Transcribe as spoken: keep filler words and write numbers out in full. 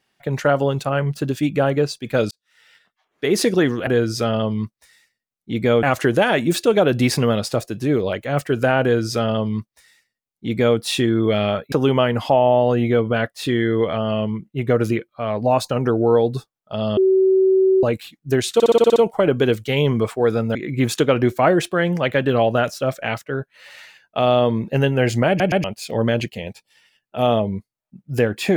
and travel in time to defeat Gygus, because basically it is um you go after that, you've still got a decent amount of stuff to do. Like after that is um you go to uh to Lumine Hall, you go back to um you go to the uh, Lost Underworld. Um like there's still, still quite a bit of game before then. You've still got to do Firespring. Like I did all that stuff after. Um and then there's Magic or Magicant um there too.